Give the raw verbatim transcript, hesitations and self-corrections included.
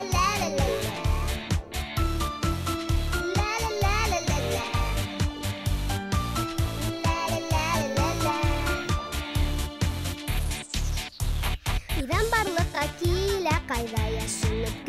Kayda yaşanıp